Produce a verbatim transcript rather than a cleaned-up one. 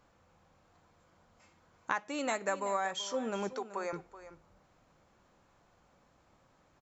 а ты иногда бываешь шумным и тупым